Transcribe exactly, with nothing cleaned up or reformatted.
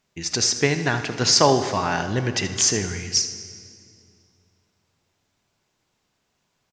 is to spin out of the Soulfire Limited series.